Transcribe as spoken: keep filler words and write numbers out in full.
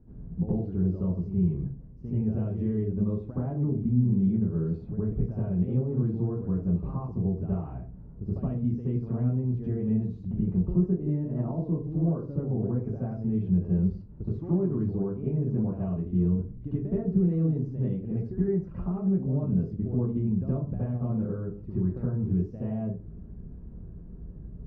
bolster his self-esteem. Seeing as how Jerry is the most fragile being in the universe, Rick picks out an alien resort where it's impossible to die. Despite these safe surroundings, Jerry manages to be complicit in and also thwart several Rick assassination attempts, destroy the resort and its immortality field, get fed to an alien snake, and experience cosmic oneness before being dumped back onto Earth to return to his sad,